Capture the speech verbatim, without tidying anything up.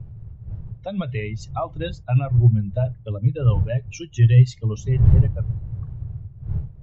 Tanmateix, altres han argumentat que la mida del bec suggereix que l'ocell era carnívor.